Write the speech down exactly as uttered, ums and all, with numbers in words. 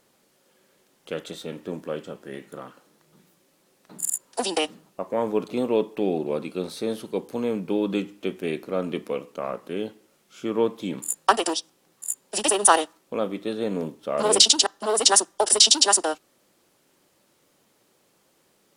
ceea ce se întâmplă aici pe ecran. Cuvinte. Acum învârtim rotorul, adică în sensul că punem două degete pe ecran depărtate și rotim. Ancheturi. Viteză enunțare. Până la viteză enunțare. nouăzeci și cinci la sută, optzeci și cinci la sută.